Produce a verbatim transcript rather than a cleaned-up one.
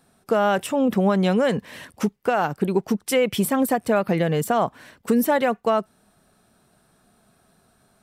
국가 총동원령은 국가 그리고 국제 비상사태와 관련해서 군사력과